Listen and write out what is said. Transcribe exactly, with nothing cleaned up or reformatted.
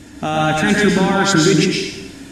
Uh, transfer bar, some good